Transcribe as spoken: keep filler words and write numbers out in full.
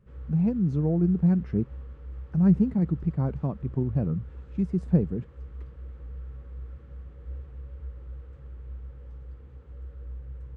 The hens are all in the pantry, and I think I could pick out Hartlepool Helen. She's his favourite.